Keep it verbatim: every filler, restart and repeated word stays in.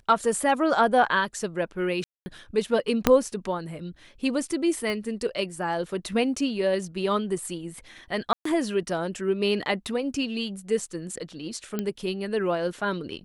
After several other acts of reparation which were imposed upon him, he was to be sent into exile for twenty years beyond the seas, and on his return to remain at twenty leagues distance at least from the king and the royal family.